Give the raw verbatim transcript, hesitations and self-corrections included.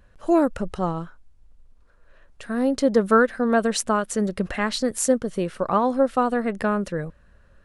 Poor Papa. Trying to divert her mother's thoughts into compassionate sympathy for all her father had gone through,